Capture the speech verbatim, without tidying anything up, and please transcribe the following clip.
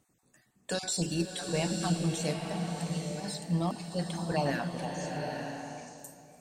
Tot seguit trobem el concepte de ritmes no retrogradables.